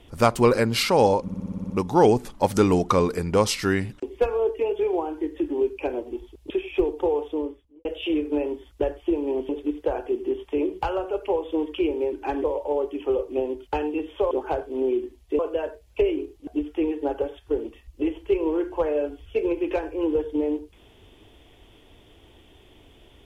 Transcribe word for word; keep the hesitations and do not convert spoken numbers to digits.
that will ensure the growth of the local industry. Several things we wanted to do with cannabis to show persons achievements that seeming since we started this thing. A lot of persons came in and saw our development, and this sort of has made so that, hey, this thing is not a sprint. This thing requires significant investment